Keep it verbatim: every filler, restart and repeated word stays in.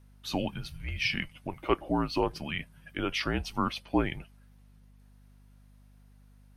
sole is V-shaped when cut horizontally in a transverse plane.